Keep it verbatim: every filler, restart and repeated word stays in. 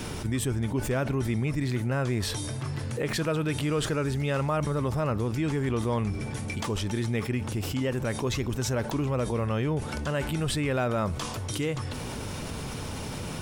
Διευθυντής του Εθνικού Θεάτρου Δημήτρης Λιγνάδης. Εξετάζονται κυρώσεις κατά της Μιανμάρ μετά το θάνατο δύο διαδηλωτών. είκοσι τρεις νεκροί και χίλια τετρακόσια είκοσι τέσσερα κρούσματα κορονοϊού ανακοίνωσε η Ελλάδα. Και